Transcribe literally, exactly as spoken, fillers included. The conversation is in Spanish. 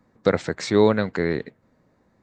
perfección, aunque